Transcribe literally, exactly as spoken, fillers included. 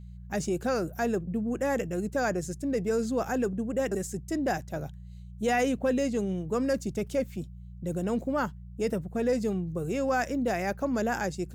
a shekarar alif dubu ɗaya da ɗari tara da sittin da biyar zuwa alif dubu ɗaya da sittin da tara. Ya yi kwalejin gwamnati ta Keffi, daga nan kuma ya tafi kwalejin Barewa inda ya kammala a shekarar